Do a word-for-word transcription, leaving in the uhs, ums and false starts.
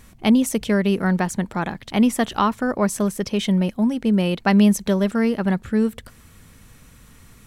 any security or investment product. Any such offer or solicitation may only be made by means of delivery of an approved